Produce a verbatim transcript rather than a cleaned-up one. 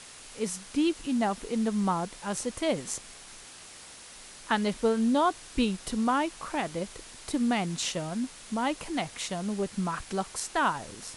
is deep enough in the mud as it is, and it will not be to my credit to mention my connection with Matlock Styles.